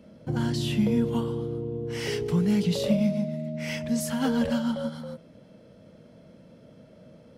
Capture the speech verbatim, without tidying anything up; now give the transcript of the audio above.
아쉬워 보내기 싫은 사람